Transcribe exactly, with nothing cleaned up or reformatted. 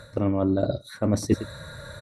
مثلا ولا خمس ست.